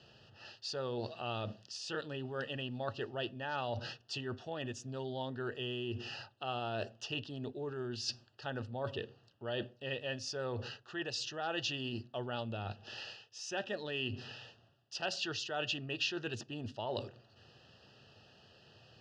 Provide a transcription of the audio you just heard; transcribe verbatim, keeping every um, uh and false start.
So uh, certainly we're in a market right now, to your point, it's no longer a uh, taking orders kind of market, right? And, and so create a strategy around that. Secondly, test your strategy, make sure that it's being followed.